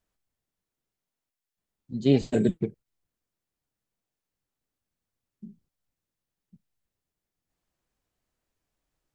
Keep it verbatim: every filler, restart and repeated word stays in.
जी sir बिल्कुल।